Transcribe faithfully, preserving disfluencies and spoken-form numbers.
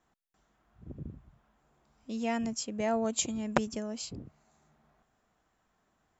я на тебя очень обиделась